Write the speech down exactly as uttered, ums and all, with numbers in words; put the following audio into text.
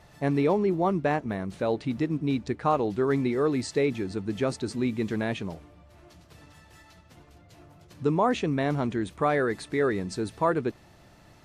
And the only one Batman felt he didn't need to coddle during the early stages of the Justice League International. The Martian Manhunter's prior experience as part of a